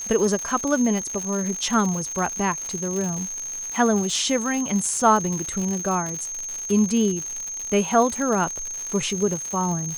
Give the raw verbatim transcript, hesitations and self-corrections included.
but it was a couple of minutes before her chum was brought back to the room. Helen was shivering and sobbing between the guards. Indeed, they held her up, for she would have fallen.